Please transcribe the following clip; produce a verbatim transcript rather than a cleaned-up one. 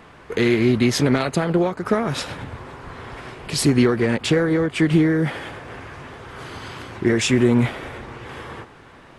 a decent amount of time to walk across. You can see the organic cherry orchard here. We are shooting